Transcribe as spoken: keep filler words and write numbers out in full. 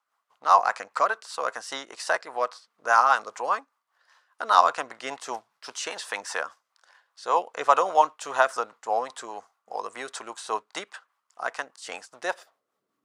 Now I can cut it so I can see exactly what there are in the drawing. And now I can begin to, to change things here. So if I don't want to have the drawing to, or the view to look so deep, I can change the depth.